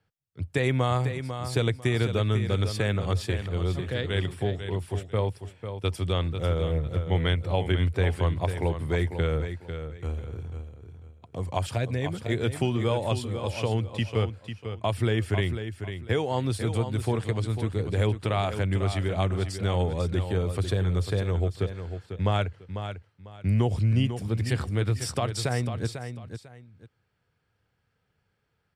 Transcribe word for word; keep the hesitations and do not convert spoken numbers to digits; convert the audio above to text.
een thema, thema selecteren dan een, dan een scène aan zich. We hebben okay. redelijk vol, okay. voorspeld dat we dan uh, het moment alweer meteen van afgelopen week uh, uh, afscheid nemen. Afscheid nemen. Het voelde wel als, als, als zo'n type, type aflevering. aflevering. Heel anders. Heel het, de vorige keer was het natuurlijk de heel traag en nu was hij weer ouderwets snel. Uh, dat je van scène naar scène hopte. Maar, maar nog niet, wat ik zeg, met het start zijn...